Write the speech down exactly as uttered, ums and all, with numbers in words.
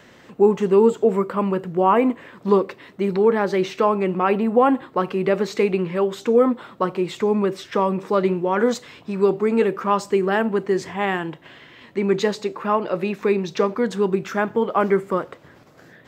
Woe to those overcome with wine. Look, the Lord has a strong and mighty one, like a devastating hailstorm, like a storm with strong flooding waters. He will bring it across the land with his hand. The majestic crown of Ephraim's drunkards will be trampled underfoot.